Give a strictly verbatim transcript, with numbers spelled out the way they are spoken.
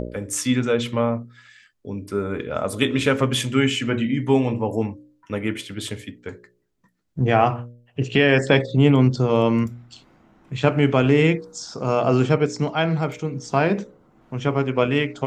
dein Ziel, sag ich mal. Und äh, ja, also red mich einfach ein bisschen durch über die Übung und warum. Und dann gebe ich dir ein bisschen Feedback. Ja, ich gehe jetzt gleich trainieren und ähm, ich habe mir überlegt, äh, also ich habe jetzt nur eineinhalb Stunden Zeit und ich habe halt überlegt,